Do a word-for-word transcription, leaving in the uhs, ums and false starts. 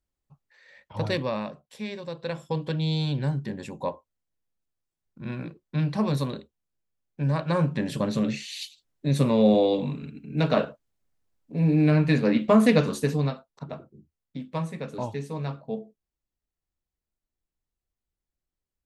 はい。例えば、軽度だったら本当に、なんて言うんでしょうか。うん、うん、多分その、な、なんて言うんでしょうかね。その、ひその、なんか、うんなんていうんですかね、一般生活をしてそうな方、一般生活をしあ、てそうな子